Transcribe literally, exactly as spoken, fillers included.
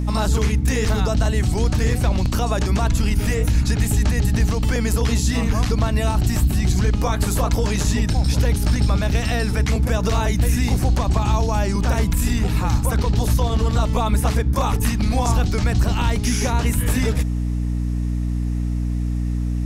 La majorité, je me dois d'aller voter, faire mon travail de maturité. J'ai décidé d'y développer mes origines de manière artistique, je voulais pas que ce soit trop rigide. Je t'explique, ma mère et elle va être mon père de Haïti. Faut pas pas Hawaï ou Tahiti. Cinquante pour cent non là-bas mais ça fait partie de moi. Je rêve de mettre un high kick charistique.